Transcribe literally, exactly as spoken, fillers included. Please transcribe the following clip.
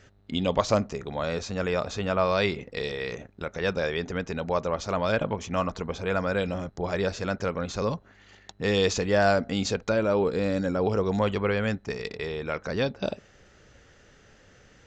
y no pasante, como he señalado, señalado ahí, eh, la alcayata evidentemente no puede atravesar la madera, porque si no nos tropezaría la madera y nos empujaría hacia adelante el alcanizador. Eh, sería insertar el en el agujero que hemos hecho previamente eh, la alcayata